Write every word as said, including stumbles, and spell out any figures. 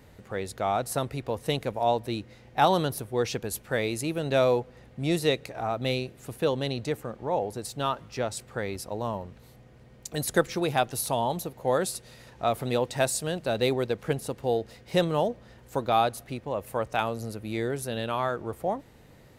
Praise God. Some people think of all the elements of worship as praise, even though music uh, may fulfill many different roles. It's not just praise alone. In Scripture we have the Psalms, of course, uh, from the Old Testament. Uh, they were the principal hymnal for God's people uh, for thousands of years. And in our Reform